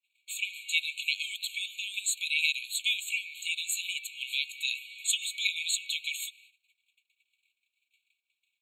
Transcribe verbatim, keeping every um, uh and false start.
Framtiden kan utbilda och inspirera såväl framtidens elitmålvakter som spelare som tycker